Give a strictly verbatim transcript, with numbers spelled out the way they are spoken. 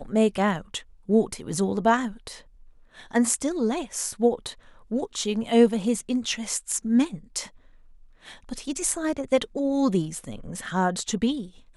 make out what it was all about, and still less what watching over his interests meant. But he decided that all these things had to be,